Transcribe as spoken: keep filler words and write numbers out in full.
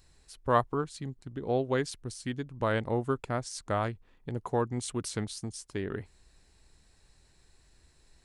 Proper seemed to be always preceded by an overcast sky in accordance with Simpson's theory.